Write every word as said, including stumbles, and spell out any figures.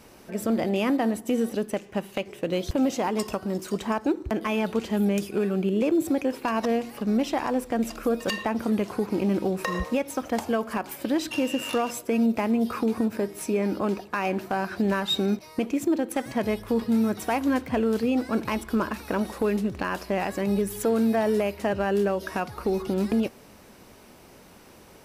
Gesund ernähren, dann ist dieses Rezept perfekt für dich. Vermische alle trockenen Zutaten, dann Eier, Butter, Milch, Öl und die Lebensmittelfarbe. Vermische alles ganz kurz und dann kommt der Kuchen in den Ofen. Jetzt noch das Low Carb Frischkäse Frosting, dann den Kuchen verzieren und einfach naschen. Mit diesem Rezept hat der Kuchen nur zweihundert Kalorien und eins Komma acht Gramm Kohlenhydrate, also ein gesunder, leckerer Low Carb Kuchen.